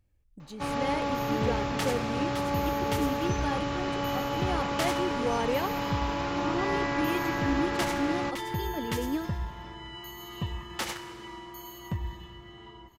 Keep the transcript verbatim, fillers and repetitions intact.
जिसलै इक जादूगर ने इक टीवी कार्यक्रम च अपने आपै गी गोआरेआ तां में बेजकीनी च अपनियां अक्खीं मली लेइयां।